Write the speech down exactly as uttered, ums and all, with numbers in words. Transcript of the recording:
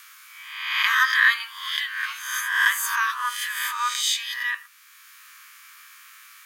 Er hatte einen guten Ruf als Fachmann für Vorgeschichte.